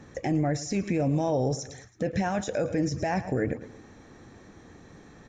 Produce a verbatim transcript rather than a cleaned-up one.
and marsupial moles, the pouch opens backward.